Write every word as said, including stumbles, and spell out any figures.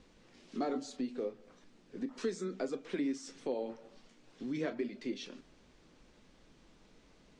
Madam Speaker, the prison as a place for rehabilitation.